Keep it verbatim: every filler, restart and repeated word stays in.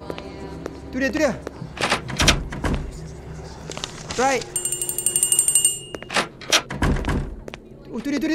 Tu dia, tu dia. Right. Oh, tu dia, tu dia.